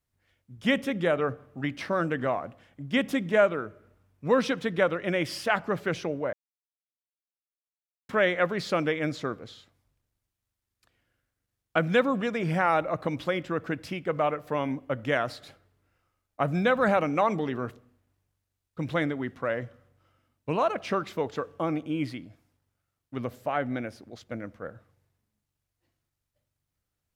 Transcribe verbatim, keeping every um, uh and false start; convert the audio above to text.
Get together, return to God. Get together, worship together in a sacrificial way. Pray every Sunday in service. I've never really had a complaint or a critique about it from a guest. I've never had a non-believer complain that we pray. But a lot of church folks are uneasy with the five minutes that we'll spend in prayer.